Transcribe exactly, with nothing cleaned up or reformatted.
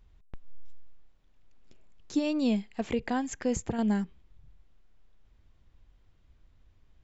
кения африканская страна